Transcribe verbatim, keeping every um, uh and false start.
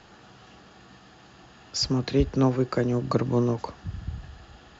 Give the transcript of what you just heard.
смотреть новый конек горбунок